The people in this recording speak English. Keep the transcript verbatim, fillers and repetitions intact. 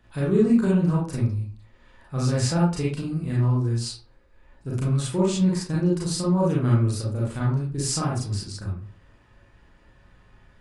I really couldn't help thinking, as I sat taking in all this, that the misfortune extended to some other members of that family besides Missus Gunn.